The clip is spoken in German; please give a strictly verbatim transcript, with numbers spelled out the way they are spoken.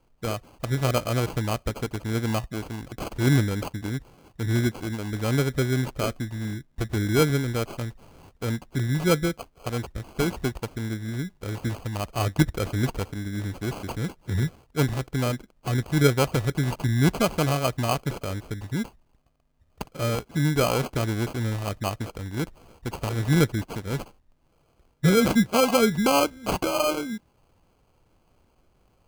Ja, auf jeden Fall hat er andere Primatplatz, dass er gemacht ist, um extreme Menschen sind. Das sind jetzt eben eine besondere Persönlichkeiten, die populär sind in Deutschland. Und Elisabeth hat uns das Feldbild davon bewiesen, dass es dieses Format A gibt, also nicht davon bewiesen ist, ne? Mhm. Und hat gemeint, eine Brüder Sache hätte sich die Mutter von Harald Martenstein verdient, äh, in der Ausgabe wird, in der Harald Martenstein wird. Jetzt fragen Sie natürlich zurecht. Wer ist Harald Martenstein?